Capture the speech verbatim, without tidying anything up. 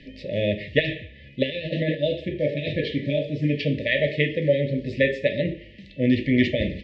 Und, äh, ja, leider habe ich mein Outfit bei Farfetch gekauft, das sind jetzt schon drei Pakete, morgen kommt das letzte an und ich bin gespannt.